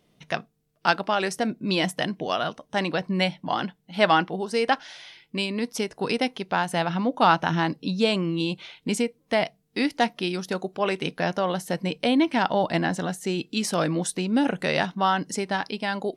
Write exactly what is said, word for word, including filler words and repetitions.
ehkä aika paljon sitä miesten puolelta, tai niin kuin, että ne vaan, he vaan puhuu siitä. Niin nyt sitten, kun itsekin pääsee vähän mukaan tähän jengiin, niin sitten yhtäkkiä just joku politiikka ja tollaiset, niin ei nekään ole enää sellaisia isoja mustia mörköjä, vaan sitä ikään kuin